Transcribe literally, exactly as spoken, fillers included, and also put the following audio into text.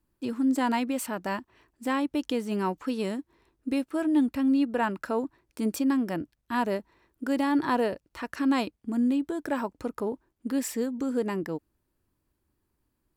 दिहुनजानाय बेसादआ जाय पेकेजिंआव फैयो, बेफोर नोंथांनि ब्रान्डखौ दिन्थिनांगोन आरो गोदान आरो थाखानाय मोन्नैबो ग्राहकफोरखौ गोसो बोहोनांगौ।